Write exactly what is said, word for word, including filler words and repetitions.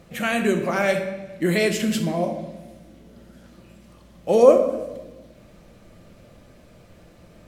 trying to imply your head's too small? Or